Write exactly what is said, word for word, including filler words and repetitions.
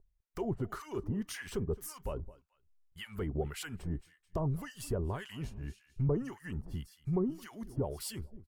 都是克敌制胜的资本。因为我们深知，当危险来临时，没有运气，没有侥幸，